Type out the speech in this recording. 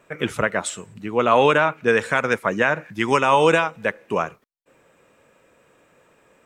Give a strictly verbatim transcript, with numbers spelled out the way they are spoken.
el fracaso. Llegó la hora de dejar de fallar, llegó la hora de actuar.